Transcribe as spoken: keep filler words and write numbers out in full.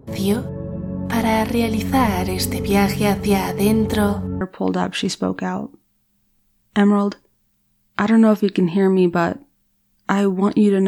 para realizar este viaje hacia adentro. Her pulled up, she spoke out. Emerald, I don't know if you can hear me, but I want you to